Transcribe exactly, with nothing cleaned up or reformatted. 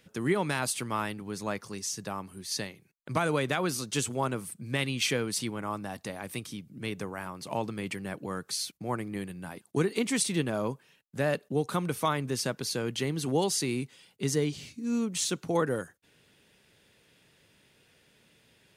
The real mastermind was likely Saddam Hussein. And by the way, that was just one of many shows he went on that day. I think he made the rounds, all the major networks, morning, noon, and night. Would it interest you to know that we'll come to find this episode, James Woolsey is a huge supporter